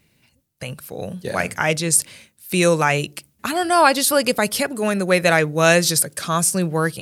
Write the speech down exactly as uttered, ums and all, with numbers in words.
thankful. Yeah. Like, I just feel like, I don't know, I just feel like if I kept going the way that I was, just like constantly working